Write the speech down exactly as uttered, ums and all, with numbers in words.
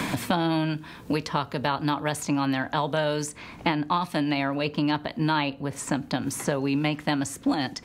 the phone. We talk about not resting on their elbows, and often they are waking up at night with symptoms, so we make them a splint